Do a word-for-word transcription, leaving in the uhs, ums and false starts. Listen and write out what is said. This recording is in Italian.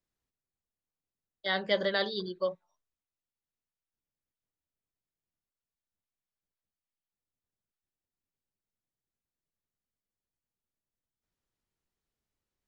È anche adrenalinico.